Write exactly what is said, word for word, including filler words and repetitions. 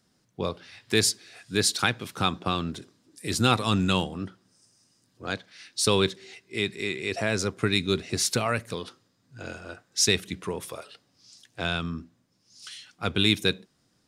Well, this this type of compound is not unknown, right? So it it it has a pretty good historical uh, safety profile. Um, I believe that